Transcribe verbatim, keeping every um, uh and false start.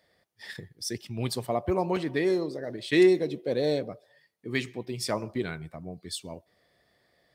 Eu sei que muitos vão falar, pelo amor de Deus, H B, chega de pereba. Eu vejo potencial no Pirani, tá bom, pessoal?